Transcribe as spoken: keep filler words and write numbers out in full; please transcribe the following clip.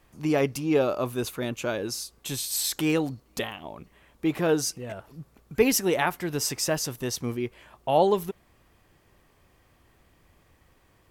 the idea of this franchise just scaled down because yeah. basically after the success of this movie, all of the